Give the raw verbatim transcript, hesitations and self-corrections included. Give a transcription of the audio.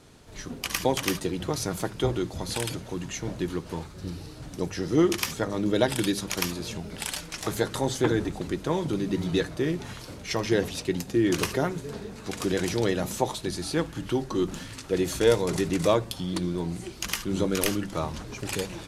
Je pense que les territoires, c'est un facteur de croissance, de production, de développement. Donc je veux faire un nouvel acte de décentralisation. Je préfère transférer des compétences, donner des libertés, changer la fiscalité locale pour que les régions aient la force nécessaire plutôt que d'aller faire des débats qui nous, nous emmèneront nulle part. Okay.